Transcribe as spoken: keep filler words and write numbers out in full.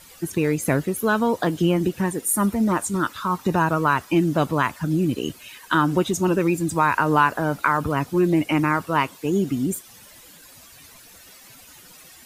It's very surface level, again, because it's something that's not talked about a lot in the Black community, um, which is one of the reasons why a lot of our Black women and our Black babies